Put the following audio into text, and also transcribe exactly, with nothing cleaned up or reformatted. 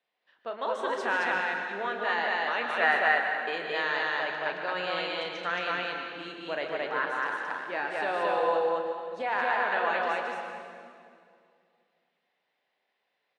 But most of the time, you want that mindset in that, like, I'm going in and trying and beat what I did last time. Yeah. So, yeah, I don't know. I just